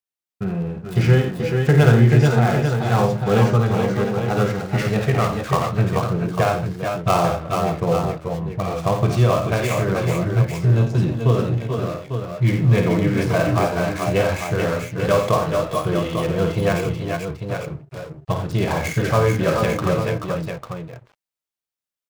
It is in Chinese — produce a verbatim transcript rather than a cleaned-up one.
嗯，其实其实真正的预制菜，像国内说那种预制菜，它都是它时间非常长，甚至是加啊啊那种那种啊防腐剂了。但是我们现在自己做的做的做的预那种预制菜的话，时间还是比较短比较短，所以也没有添加没有添加没有添加防腐剂，还是稍微比较健康比较健康一点。